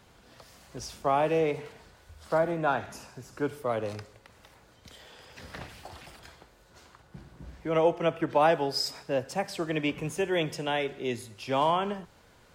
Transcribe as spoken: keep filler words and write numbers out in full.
It's Friday, Friday night. It's Good Friday. If you want to open up your Bibles, the text we're going to be considering tonight is John